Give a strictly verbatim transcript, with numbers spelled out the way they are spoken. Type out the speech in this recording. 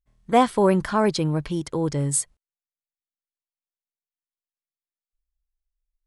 therefore encouraging repeat orders.